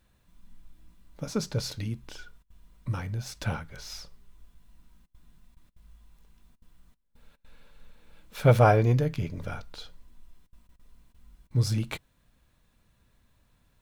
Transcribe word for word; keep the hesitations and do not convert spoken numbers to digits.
Was ist das Lied meines Tages? Verweilen in der Gegenwart. Musik